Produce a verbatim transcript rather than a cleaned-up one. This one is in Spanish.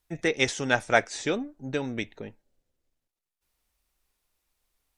Es una fracción de un Bitcoin.